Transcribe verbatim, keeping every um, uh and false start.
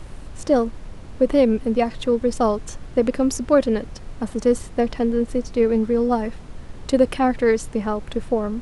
Still, with him in the actual result, they become subordinate, as it is their tendency to do in real life, to the characters they help to form.